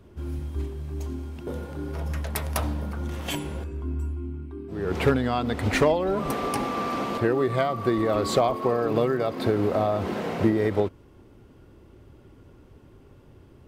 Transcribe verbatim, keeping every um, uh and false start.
We are turning on the controller. Here we have the uh, software loaded up to uh, be able